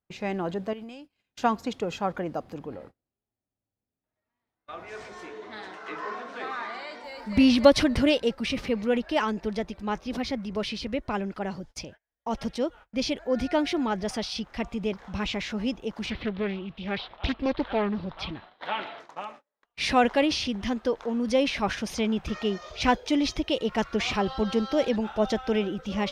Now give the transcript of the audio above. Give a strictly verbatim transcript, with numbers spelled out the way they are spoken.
বিষয়ে নজরদারি নেই সংশ্লিষ্ট সরকারি দপ্তরগুলোর। বিশ বছর ধরে একুশে ফেব্রুয়ারিকে আন্তর্জাতিক মাতৃভাষা দিবস হিসেবে পালন করা হচ্ছে, অথচ দেশের অধিকাংশ মাদ্রাসার শিক্ষার্থীদের ভাষা শহীদ একুশে ফেব্রুয়ারির ইতিহাস ঠিকমতো পড়ানো হচ্ছে না। সরকারি সিদ্ধান্ত অনুযায়ী ষষ্ঠ শ্রেণী থেকেই সাতচল্লিশ থেকে একাত্তর সাল পর্যন্ত এবং পঁচাত্তরের ইতিহাস